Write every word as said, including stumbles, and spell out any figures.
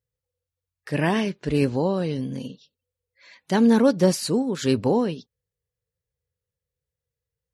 Край привольный, там народ досужий, бой.